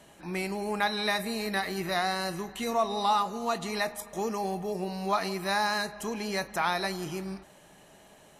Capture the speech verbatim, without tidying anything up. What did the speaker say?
المؤمنون الذين إذا ذكر الله وجلت قلوبهم وإذا تليت عليهم